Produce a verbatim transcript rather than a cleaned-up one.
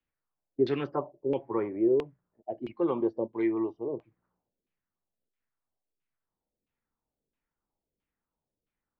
Y eso no está como prohibido. Aquí en Colombia están prohibidos los zoológicos.